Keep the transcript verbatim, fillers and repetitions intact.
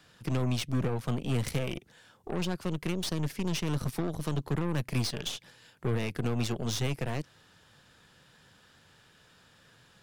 Economisch bureau van de I N G. Oorzaak van de krimp zijn de financiële gevolgen van de coronacrisis. Door de economische onzekerheid